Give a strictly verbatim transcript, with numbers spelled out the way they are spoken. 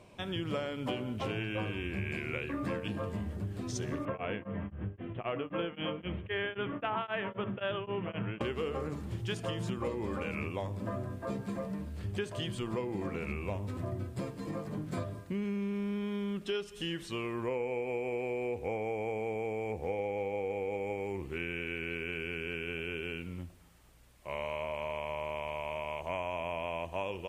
And you land in jail, hey beauty, say I'm tired of living and scared of dying, but that old man river just keeps a rolling along, just keeps a rolling along, mm, just keeps a rolling along.